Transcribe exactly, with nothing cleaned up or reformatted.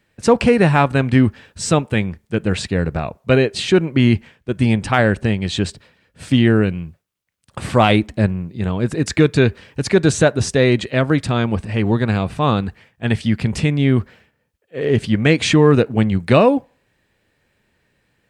It's okay to have them do something that they're scared about, but it shouldn't be that the entire thing is just fear and fright. And you know, it's it's good to it's good to set the stage every time with, hey, we're going to have fun. And if you continue, if you make sure that when you go,